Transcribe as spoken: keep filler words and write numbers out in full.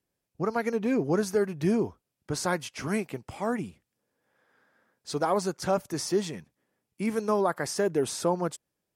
What am I going to do? What is there to do besides drink and party? So that was a tough decision. Even though, like I said, there's so much